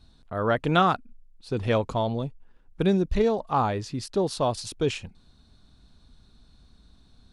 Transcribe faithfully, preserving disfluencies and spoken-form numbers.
"I reckon not," said Hale calmly, but in the pale eyes he still saw suspicion.